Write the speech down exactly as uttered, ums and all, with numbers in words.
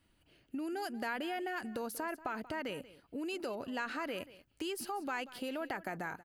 ᱱᱩᱱᱟᱹᱜ ᱫᱟᱲᱮᱭᱟᱱᱟᱜ ᱫᱚᱥᱟᱨ ᱯᱟᱦᱴᱟ ᱨᱮ ᱩᱱᱤ ᱫᱚ ᱞᱟᱦᱟᱨᱮ ᱛᱤᱥᱦᱚᱸ ᱵᱟᱭ ᱠᱷᱮᱞᱚᱸᱰ ᱟᱠᱟᱫᱟ ᱾